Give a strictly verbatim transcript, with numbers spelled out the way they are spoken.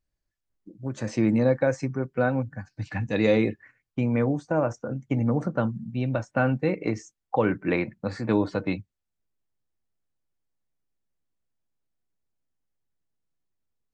Pucha, si viniera acá siempre plan, me enca- me encantaría ir. Quien me gusta bastante, quien me gusta también bastante es Coldplay. No sé si te gusta a ti.